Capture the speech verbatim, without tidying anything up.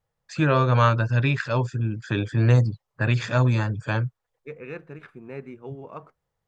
كتير أوي يا جماعة، ده تاريخ أوي في ال... في, ال... في النادي، تاريخ أوي يعني، فاهم. غير تاريخ في النادي، هو اكتر